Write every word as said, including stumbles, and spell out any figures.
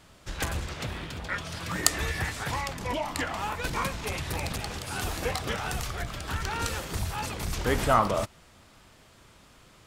Big combo.